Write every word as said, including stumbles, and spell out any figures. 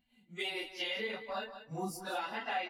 मेरे चेहरे पर मुस्कुराहट आई